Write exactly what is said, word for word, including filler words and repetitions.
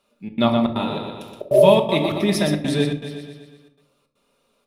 Normal. Va écouter sa musique.